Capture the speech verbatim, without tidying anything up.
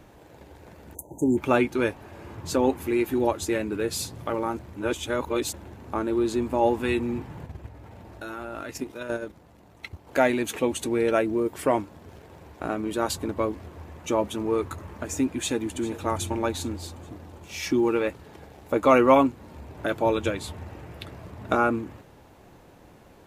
full play to it. So hopefully if you watch the end of this, I will answer this turquoise, and it was involving, uh, I think the guy lives close to where I work from. Um, he was asking about jobs and work. I think you said he was doing a class one licence. I'm sure of it. If I got it wrong, I apologise. Um,